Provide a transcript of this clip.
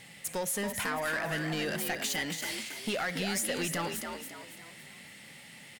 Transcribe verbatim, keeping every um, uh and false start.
expulsive power of a new affection. He argues that we don't